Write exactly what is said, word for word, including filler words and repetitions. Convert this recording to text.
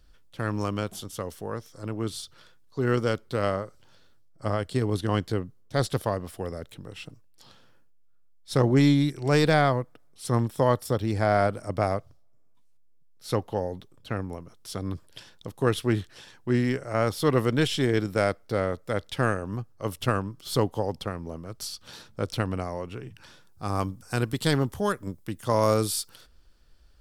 term limits and so forth. And it was clear that uh, uh, IKEA was going to testify before that commission. So we laid out some thoughts that he had about so-called term limits. And of course, we we uh, sort of initiated that uh, that term of term so-called term limits, that terminology. Um, and it became important because